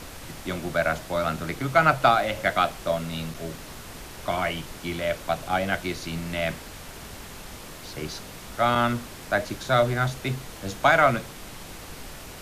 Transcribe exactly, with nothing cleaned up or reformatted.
jonkun verran spoilan tuli. Kyllä kannattaa ehkä katsoa niin kuin kaikki leffat, ainakin sinne seiskaan tai Jigsawhin asti. Ja Spiral nyt